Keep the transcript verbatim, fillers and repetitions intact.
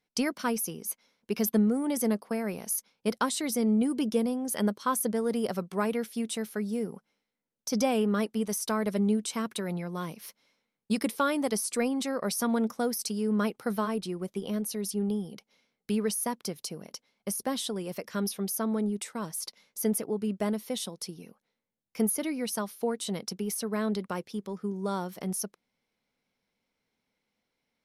Dear Pisces, because the moon is in Aquarius, it ushers in new beginnings and the possibility of a brighter future for you. Today might be the start of a new chapter in your life. You could find that a stranger or someone close to you might provide you with the answers you need. Be receptive to it, especially if it comes from someone you trust, since it will be beneficial to you. Consider yourself fortunate to be surrounded by people who love and support.